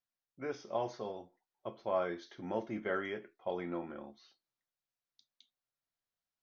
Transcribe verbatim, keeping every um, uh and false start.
This also applies to multivariate polynomials.